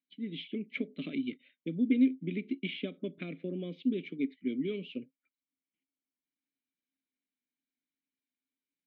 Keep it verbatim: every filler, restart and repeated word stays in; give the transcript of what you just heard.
İkili ilişkim çok daha iyi ve bu benim birlikte iş yapma performansımı bile çok etkiliyor biliyor musun?